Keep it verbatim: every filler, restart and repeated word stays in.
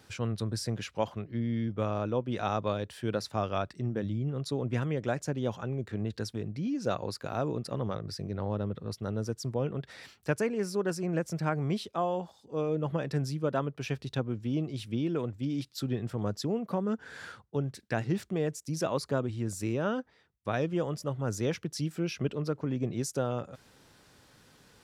schon so ein bisschen gesprochen über Lobbyarbeit für das Fahrrad in Berlin und so. Und wir haben ja gleichzeitig auch angekündigt, dass wir in dieser Ausgabe uns auch nochmal ein bisschen genauer damit auseinandersetzen wollen. Und tatsächlich ist es so, dass ich in den letzten Tagen mich auch äh, nochmal intensiver damit beschäftigt habe, wen ich wähle und wie ich zu den Informationen komme. Und da hilft mir jetzt diese Ausgabe hier sehr, weil wir uns nochmal sehr spezifisch mit unserer Kollegin Esther